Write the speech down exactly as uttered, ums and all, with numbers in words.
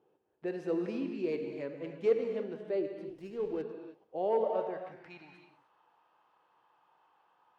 that is alleviating him and giving him the faith to deal with all other competing